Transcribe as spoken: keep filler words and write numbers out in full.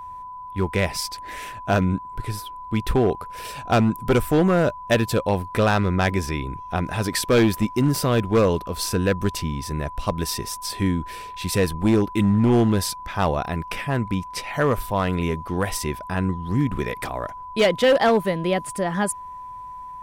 your guest, um, because we talk. Um, but a former editor of Glamour magazine um, has exposed the inside world of celebrities and their publicists who, she says, wield enormous power and can be terrifyingly aggressive and rude with it, Cara. Yeah, Joe Elvin, the editor, has